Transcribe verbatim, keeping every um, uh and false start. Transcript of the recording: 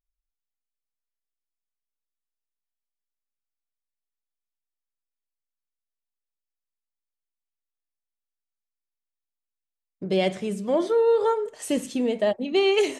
Béatrice, bonjour. C'est ce qui m'est arrivé.